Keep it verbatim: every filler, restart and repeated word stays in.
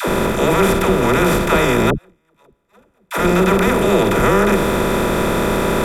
Over store steiner kunne det bli ålhull.